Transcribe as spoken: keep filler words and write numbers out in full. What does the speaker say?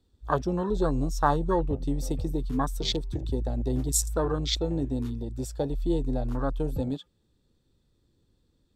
Acun Ilıcalı'nın sahibi olduğu T V sekizdeki MasterChef Türkiye'den dengesiz davranışları nedeniyle diskalifiye edilen Murat Özdemir,